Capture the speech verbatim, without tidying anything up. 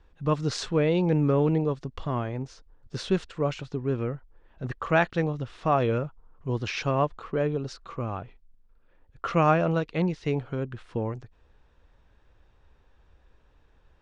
Above the swaying and moaning of the pines, the swift rush of the river, and the crackling of the fire rose a sharp, querulous cry, a cry unlike anything heard before in the